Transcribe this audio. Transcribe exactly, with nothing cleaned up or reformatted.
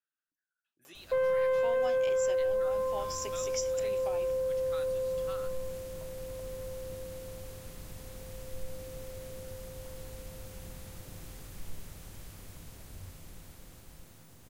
The four one eight seven one four six six three five. Which causes time.